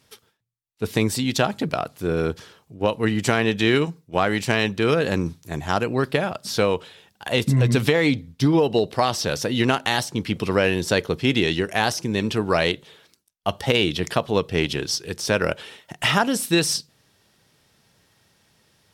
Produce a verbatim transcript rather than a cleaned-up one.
the things that you talked about. The what were you trying to do? Why were you trying to do it? And and how did it work out? So it's, mm-hmm. it's a very doable process. You're not asking people to write an encyclopedia. You're asking them to write a page, a couple of pages, et cetera. How does this